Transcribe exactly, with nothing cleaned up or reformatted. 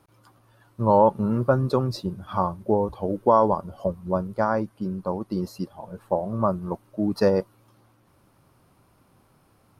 我五分鐘前行過土瓜灣鴻運街見到電視台訪問六姑姐